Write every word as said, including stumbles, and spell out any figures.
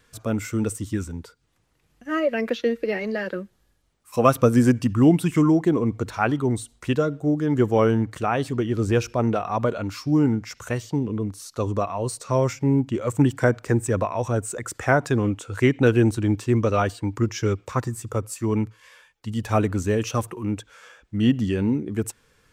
Weisbein, schön, dass Sie hier sind. Hi, danke schön für die Einladung. Frau Weisbein, Sie sind Diplompsychologin und Beteiligungspädagogin. Wir wollen gleich über Ihre sehr spannende Arbeit an Schulen sprechen und uns darüber austauschen. Die Öffentlichkeit kennt Sie aber auch als Expertin und Rednerin zu den Themenbereichen politische Partizipation, digitale Gesellschaft und Medien. Wir